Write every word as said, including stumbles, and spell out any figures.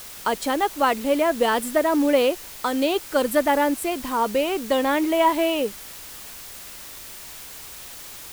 अचानक वाढलेल्या व्याजदरामुळे अनेक कर्जदारांचे धाबे दणाणले आहे.